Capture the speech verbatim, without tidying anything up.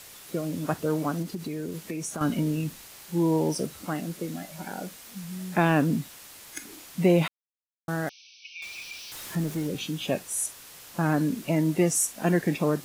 doing what they're wanting to do based on any rules or plans they might have. Mm-hmm. Um, they are kind of relationships. Um, and this under control